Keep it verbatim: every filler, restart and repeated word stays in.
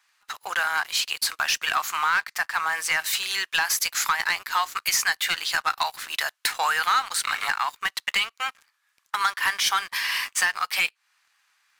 Oder ich gehe zum Beispiel auf den Markt, da kann man sehr viel plastikfrei einkaufen, ist natürlich aber auch wieder teurer, muss man ja auch mit bedenken. Und man kann schon sagen, okay,